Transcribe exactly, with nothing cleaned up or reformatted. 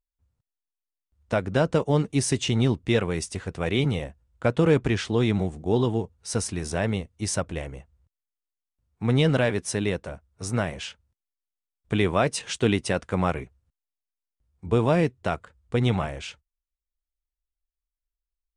Тогда-то он и сочинил первое стихотворение, которое пришло ему в голову со слезами и соплями. Мне нравится лето, знаешь. Плевать, что летят комары. Бывает так, понимаешь.